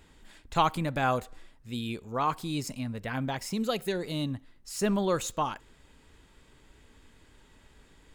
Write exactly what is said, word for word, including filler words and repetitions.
talking about the Rockies and the Diamondbacks. Seems like they're in similar spots.